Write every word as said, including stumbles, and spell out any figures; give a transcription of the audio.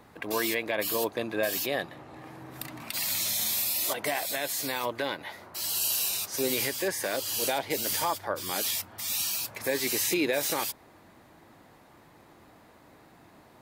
to where you ain't got to go up into that again. Like that. That's now done. So then you hit this up without hitting the top part much, because as you can see, that's not